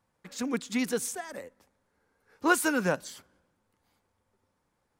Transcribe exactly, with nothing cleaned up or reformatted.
in which Jesus said it. Listen to this.